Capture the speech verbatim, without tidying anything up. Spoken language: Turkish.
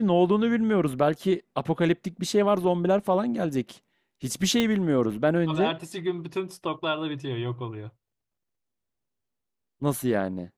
Ne olduğunu bilmiyoruz. Belki apokaliptik bir şey var, zombiler falan gelecek. Hiçbir şey bilmiyoruz. Ben Abi önce ertesi gün bütün stoklarda bitiyor, yok oluyor. nasıl yani?